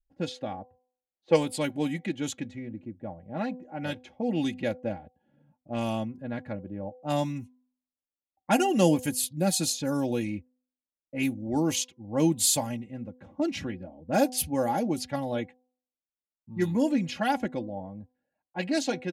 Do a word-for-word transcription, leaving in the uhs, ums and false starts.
to stop. So it's like, well, you could just continue to keep going. And I and I totally get that. Um, and that kind of a deal. Um, I don't know if it's necessarily a worst road sign in the country, though. That's where I was kind of like, you're moving traffic along. I guess I could